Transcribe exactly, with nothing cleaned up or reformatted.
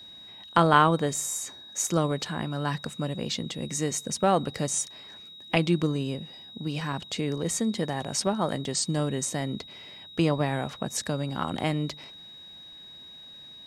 allow this slower time, a lack of motivation to exist as well, because I do believe we have to listen to that as well and just notice and be aware of what's going on. And